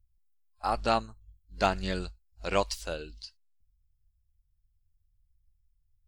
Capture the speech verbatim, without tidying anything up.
Adam Daniel Rothfeld.